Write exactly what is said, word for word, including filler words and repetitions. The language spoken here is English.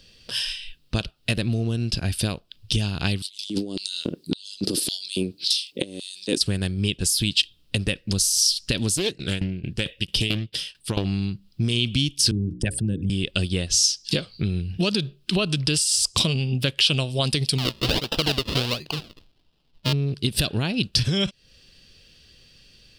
But at that moment, I felt, yeah, I really want to learn performing. And that's when I made the switch. And that was that was it. And that became from maybe to definitely a yes. Yeah. Mm. What did what did this conviction of wanting to move, what did it feel like? Mm, it felt right.